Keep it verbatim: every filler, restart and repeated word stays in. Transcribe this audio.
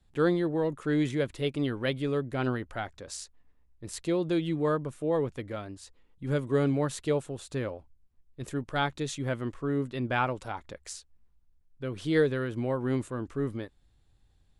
During your world cruise, you have taken your regular gunnery practice, and skilled though you were before with the guns, you have grown more skillful still, and through practice you have improved in battle tactics, though here there is more room for improvement.